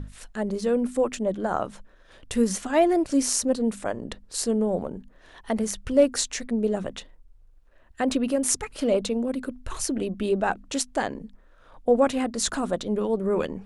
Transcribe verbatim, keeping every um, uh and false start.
and his own fortunate love, to his violently smitten friend, Sir Norman, and his plague-stricken beloved. And he began speculating what he could possibly be about just then, or what he had discovered in the old ruin.